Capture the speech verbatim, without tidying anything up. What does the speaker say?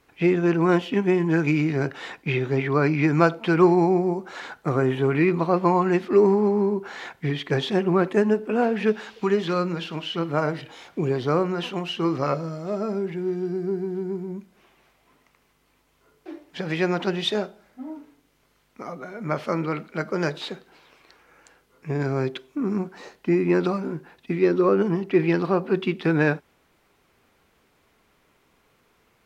J'irai loin sur une rive, j'irai joyeux matelot, résolu bravant les flots, jusqu'à cette lointaine plage où les hommes sont sauvages, où les hommes sont sauvages. Vous avez jamais entendu ça? Ah ben, ma femme doit la connaître, ça. Tu viendras, tu viendras, tu viendras, petite mère.